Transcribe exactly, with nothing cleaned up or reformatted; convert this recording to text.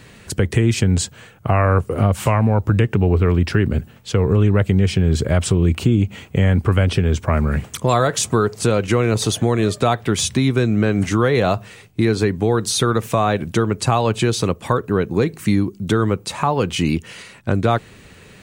Expectations are uh, far more predictable with early treatment. So early recognition is absolutely key, and prevention is primary. Well, our expert uh, joining us this morning is Doctor Stephen Mendrea. He is a board-certified dermatologist and a partner at Lakeview Dermatology. And Doctor